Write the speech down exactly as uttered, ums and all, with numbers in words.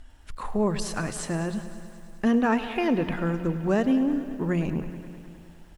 Of course, I said, and I handed her the wedding ring.